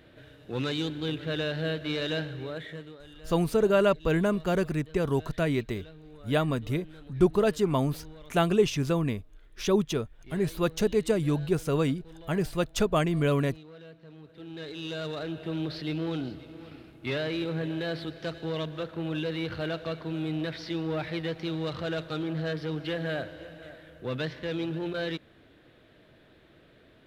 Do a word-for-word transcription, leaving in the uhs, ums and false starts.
संसर्गाला परिणामकारकरित्या रोखता येते. यामध्ये डुकराचे मांस चांगले शिजवणे, शौच आणि स्वच्छतेच्या योग्य सवयी आणि स्वच्छ पाणी मिळवण्याची يا أيها الناس اتقوا ربكم الذي خلقكم من نفس واحدة وخلق منها زوجها وبث منهما